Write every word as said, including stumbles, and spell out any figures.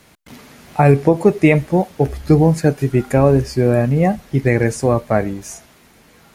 Al poco tiempo obtuvo un certificado de ciudadanía y regresó a París.